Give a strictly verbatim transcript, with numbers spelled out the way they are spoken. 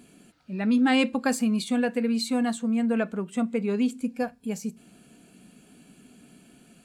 En la misma época se inició en la televisión asumiendo la producción periodística y asistiendo